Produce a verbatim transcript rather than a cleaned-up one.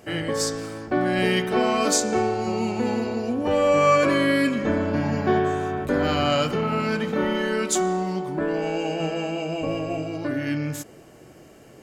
because no one in you gathered here to grow in